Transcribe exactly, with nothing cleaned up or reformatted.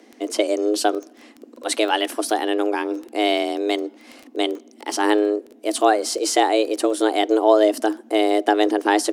til ende, som måske var lidt frustrerende nogle gange. Øh, men, men altså han, jeg tror især i to tusind og atten, året efter, øh, der vendte han faktisk